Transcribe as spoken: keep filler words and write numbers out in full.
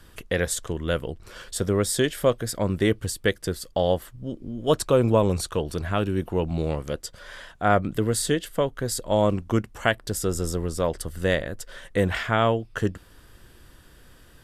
at a school level. So the research focused on their perspectives of w- what's going well in schools and how do we grow more of it. Um, the research focused on good practices as a result of that and how could